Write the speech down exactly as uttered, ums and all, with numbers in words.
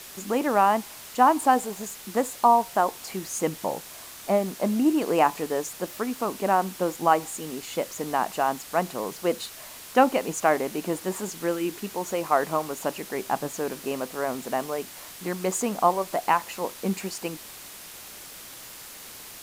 Later on, John says this, this all felt too simple. And immediately after this, the free folk get on those Lysini ships and not John's rentals, which, don't get me started, because this is really, people say Hardhome was such a great episode of Game of Thrones, and I'm like, you're missing all of the actual interesting